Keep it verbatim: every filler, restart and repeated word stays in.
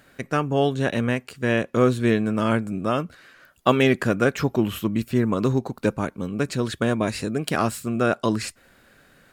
Gerçekten bolca emek ve özverinin ardından Amerika'da çok uluslu bir firmada hukuk departmanında çalışmaya başladın ki aslında alış